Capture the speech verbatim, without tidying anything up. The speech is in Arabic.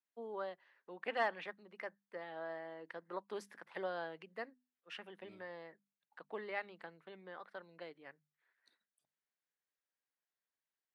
و وكده أنا شايف إن دي كانت كانت plot twist كانت حلوة جدًا، وشايف الفيلم إمم. ككُل يعني كان فيلم أكتر من جيد يعني.